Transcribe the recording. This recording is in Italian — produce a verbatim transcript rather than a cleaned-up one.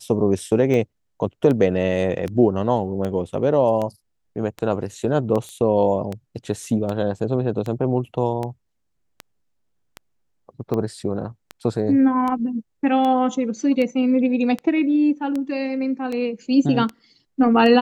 questo professore che con tutto il bene è buono, no? Come cosa, però mi mette una pressione addosso eccessiva, cioè nel senso mi sento sempre molto sotto pressione. Non so se... No, vabbè, però cioè, posso dire, se ne devi rimettere di salute mentale e Mm, fisica, non vale la